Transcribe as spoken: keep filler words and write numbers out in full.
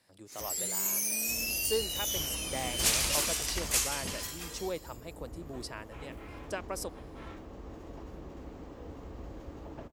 อยู่ตลอดเวลาซึ่งถ้าเป็นสีแดงเนี่ยเขาก็จะเชื่อกันว่าจะยิ่งช่วยทำให้คนที่บูชานั้นเนี่ยจะประสบ